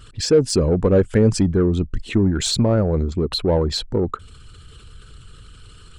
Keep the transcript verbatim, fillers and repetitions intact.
He said so, but I fancied there was a peculiar smile on his lips while he spoke.